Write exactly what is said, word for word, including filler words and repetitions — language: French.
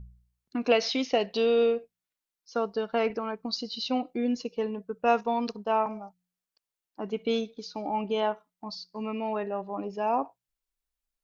Donc la Suisse a deux sortes de règles dans la Constitution. Une, c'est qu'elle ne peut pas vendre d'armes à des pays qui sont en guerre en ce- au moment où elle leur vend les armes.